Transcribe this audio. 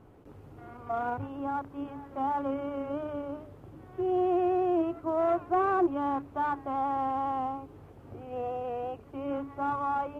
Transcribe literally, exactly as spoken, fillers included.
Maria tisztelő, kik hozzám jöttetek, végső szavai